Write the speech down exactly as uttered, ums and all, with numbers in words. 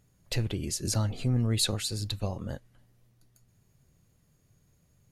Activities is on human resources development.